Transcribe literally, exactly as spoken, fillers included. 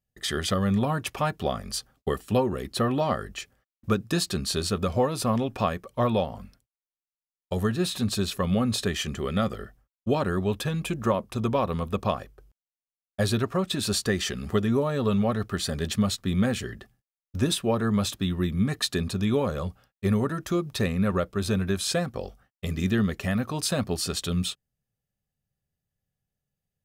Pictures are in large pipelines, where flow rates are large, but distances of the horizontal pipe are long. Over distances from one station to another, water will tend to drop to the bottom of the pipe. As it approaches a station where the oil and water percentage must be measured, this water must be remixed into the oil in order to obtain a representative sample in either mechanical sample systems